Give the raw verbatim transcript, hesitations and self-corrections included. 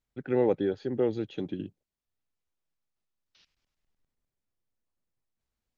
La crema batida, siempre va a ser chantilly.